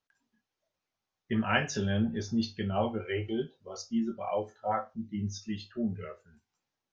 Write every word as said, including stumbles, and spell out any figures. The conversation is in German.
Im Einzelnen ist nicht genau geregelt, was diese Beauftragten dienstlich tun dürfen.